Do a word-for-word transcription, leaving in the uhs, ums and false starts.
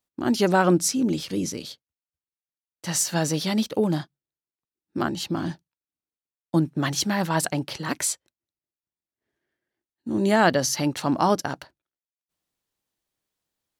Manche waren ziemlich riesig. Das war sicher nicht ohne. Manchmal. Und manchmal war es ein Klacks? Nun ja, das hängt vom Ort ab.